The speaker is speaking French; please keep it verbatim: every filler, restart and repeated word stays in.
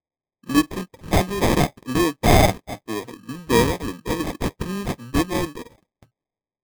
Le couple Agosta Léopard a pour leader le belge Koen De Vries.